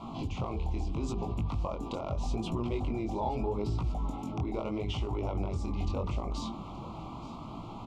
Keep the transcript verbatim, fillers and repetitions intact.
the trunk is visible. But uh, since we're making these long boys, we got to make sure we have nicely detailed trunks.